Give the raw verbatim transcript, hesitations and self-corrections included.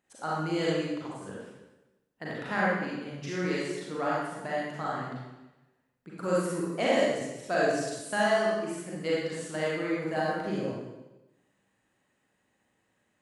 are merely positive and apparently injurious to the rights of mankind, because whoever is exposed to sale is condemned to slavery without appeal.